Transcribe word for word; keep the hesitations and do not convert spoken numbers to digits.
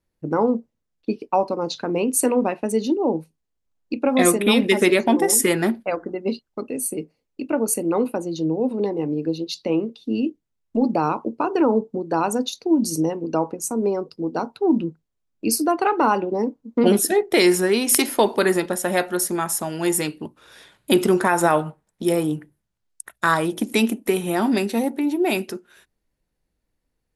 Não que automaticamente você não vai fazer de novo. E para É o você que não fazer deveria de novo, acontecer, né? é o que deveria acontecer. E para você não fazer de novo, né, minha amiga, a gente tem que mudar o padrão, mudar as atitudes, né? Mudar o pensamento, mudar tudo. Isso dá trabalho, né? Com certeza. E se for, por exemplo, essa reaproximação, um exemplo, entre um casal, e aí? Aí que tem que ter realmente arrependimento.